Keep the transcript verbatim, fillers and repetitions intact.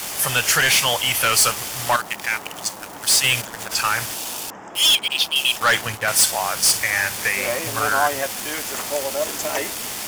from the traditional ethos of market capitalism that we're seeing during the time. Right-wing death squads, and they okay, and then all you have to do is just pull it up tight.